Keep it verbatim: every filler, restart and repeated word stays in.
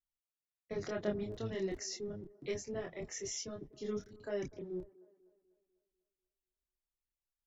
El tratamiento de elección es la excisión quirúrgica del tumor.